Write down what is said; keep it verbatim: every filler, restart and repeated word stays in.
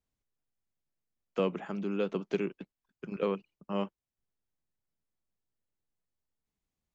طب الحمد لله. طب التر- الترم الاول. اه.